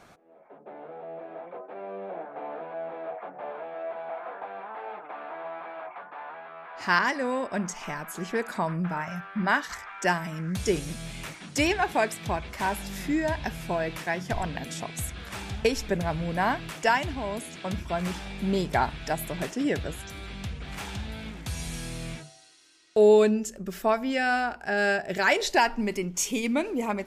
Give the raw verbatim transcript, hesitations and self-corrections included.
Hallo und herzlich willkommen bei Mach dein Ding, dem Erfolgspodcast für erfolgreiche Online-Shops. Ich bin Ramona, dein Host, und freue mich mega, dass du heute hier bist. Und bevor wir äh, reinstarten mit den Themen, wir haben jetzt